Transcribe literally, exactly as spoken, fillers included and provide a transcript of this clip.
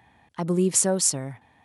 I believe so, sir.